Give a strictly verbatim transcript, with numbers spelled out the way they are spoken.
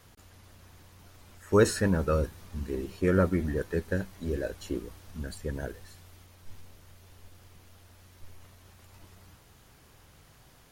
Fue senador, dirigió la Biblioteca y el Archivo Nacionales.